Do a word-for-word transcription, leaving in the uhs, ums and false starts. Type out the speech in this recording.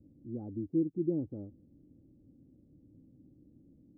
यादीचेर कितें आसा